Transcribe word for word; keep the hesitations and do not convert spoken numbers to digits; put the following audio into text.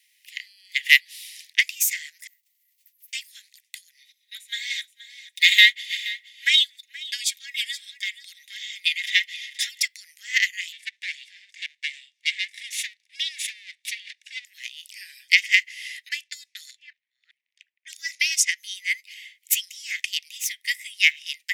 นะคะอันที่สามได้ความอดทนมากๆนะคะไม่ไม่โดยเฉพาะในเรื่องของการบ่นว่าเนี่ยนะคะเขาจะบ่นว่าอะไรก็ไปนะคะคือนิ่งสงบสงบเคลื่อนไหวนะคะไม่โต้ตอบเพราะว่าแม่สามีนั้นสิ่งที่อยากเห็นที่สุดก็คืออยากเห็นป